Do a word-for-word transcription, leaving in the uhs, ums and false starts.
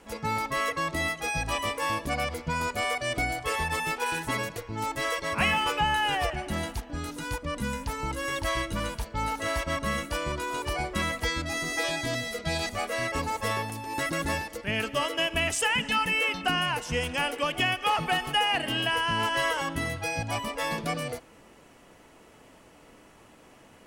Perdóneme, señorita, si en algo llego a ofenderla.